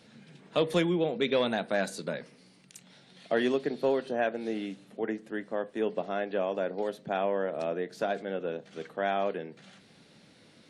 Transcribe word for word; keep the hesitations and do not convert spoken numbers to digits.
Hopefully we won't be going that fast today. Are you looking forward to having the forty-three car field behind you, all that horsepower, uh, the excitement of the, the crowd, and